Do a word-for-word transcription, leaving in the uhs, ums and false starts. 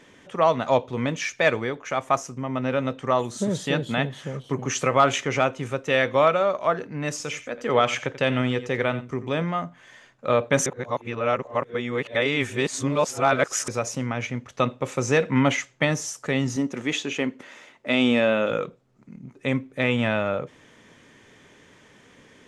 natural, né? Ou pelo menos espero eu que já faça de uma maneira natural o Sim, sim, suficiente, sim, né? sim, Porque sim. os trabalhos que eu já tive até agora, olha, nesse aspecto eu acho que até não ia ter grande problema. Uh, penso que vou acelerar o corpo aí o H I V, segundo a Austrália, que se coisa assim mais importante para fazer, mas penso que em entrevistas em, em, uh, em, em, uh,